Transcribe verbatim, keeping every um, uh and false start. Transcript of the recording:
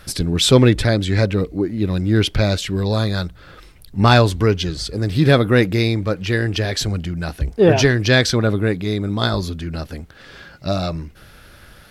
Where so many times you had to, you know, in years past, you were relying on Miles Bridges, and then he'd have a great game, but Jaren Jackson would do nothing. Yeah. Or Jaren Jackson would have a great game, and Miles would do nothing. Um,